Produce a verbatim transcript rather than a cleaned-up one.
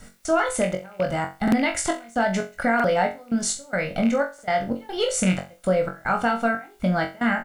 So I said to hell with that, and the next time I saw George Crowley, I told him the story, and George said, we don't use synthetic flavor, alfalfa, or anything like that.